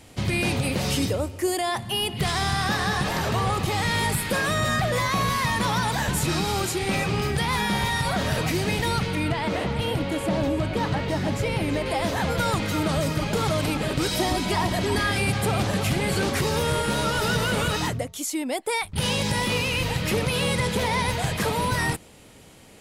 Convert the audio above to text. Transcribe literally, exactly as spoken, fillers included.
ひどくらいたオーケストラの中心で君のいない痛さを分かって初めて僕の心に歌がないと気づく抱きしめていたい君だけ